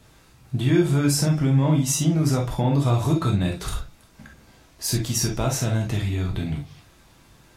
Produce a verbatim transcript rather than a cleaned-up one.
Dieu veut simplement ici nous apprendre à reconnaître ce qui se passe à l'intérieur de nous.